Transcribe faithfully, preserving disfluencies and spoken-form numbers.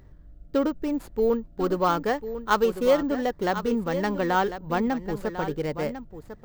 துடுப்பின் ஸ்பூன் பொதுவாக அவை சேர்ந்துள்ள கிளப்பின் வண்ணங்களால் வண்ணம் பூசப்படுகிறது.